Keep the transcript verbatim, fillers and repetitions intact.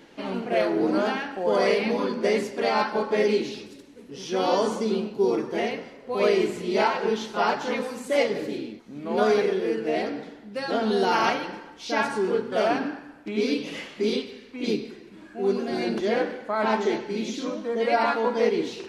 Împreună poemul despre acoperiș. Jos din curte, poezia își face un selfie. Noi râdem, dăm like și ascultăm pic, pic, pic. Un înger face pișul de acoperiș.